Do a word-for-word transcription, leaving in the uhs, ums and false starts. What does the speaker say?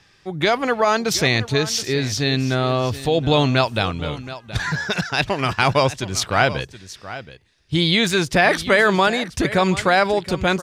Well, Governor Ron DeSantis is in uh, full-blown meltdown mode. I don't know how else to describe it. He uses taxpayer money to come travel to Pennsylvania.